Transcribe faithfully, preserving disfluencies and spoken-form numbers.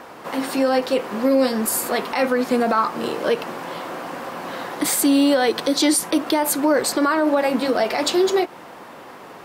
I feel like it ruins like everything about me. Like, see, like it just, it gets worse no matter what I do. Like I change my